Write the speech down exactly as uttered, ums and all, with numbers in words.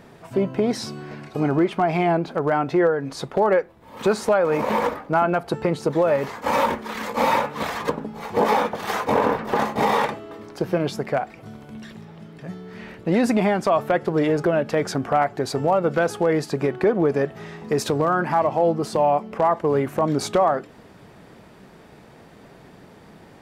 feed piece. So I'm going to reach my hand around here and support it just slightly, not enough to pinch the blade, to finish the cut. Okay. Now, using a handsaw effectively is going to take some practice, and one of the best ways to get good with it is to learn how to hold the saw properly from the start.